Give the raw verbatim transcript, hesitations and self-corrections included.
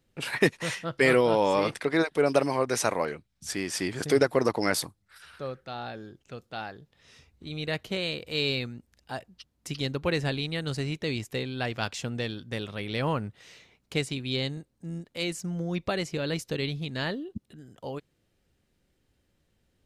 Pero Sí, creo que le pudieron dar mejor desarrollo. Sí, sí, estoy de sí, acuerdo con eso. total, total. Y mira que em, ah, siguiendo por esa línea, no sé si te viste el live action del, del Rey León, que si bien mm, es muy parecido a la historia original, mm,